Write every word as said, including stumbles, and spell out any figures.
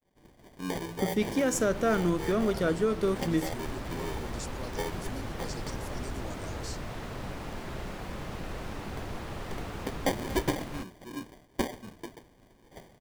Kufikia saa tano kiwango cha joto kimefika